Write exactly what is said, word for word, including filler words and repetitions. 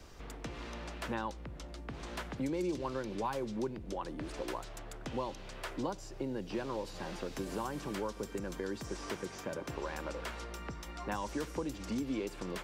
Now, you may be wondering why I wouldn't want to use the L U T. Well, L U Ts in the general sense are designed to work within a very specific set of parameters. Now, if your footage deviates from those